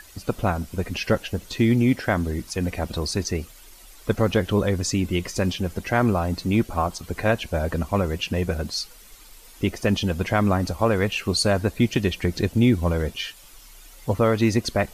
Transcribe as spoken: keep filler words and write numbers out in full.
is the plan for the construction of two new tram routes in the capital city. The project will oversee the extension of the tram line to new parts of the Kirchberg and Hollerich neighbourhoods. The extension of the tram line to Hollerich will serve the future district of New Hollerich. Authorities expect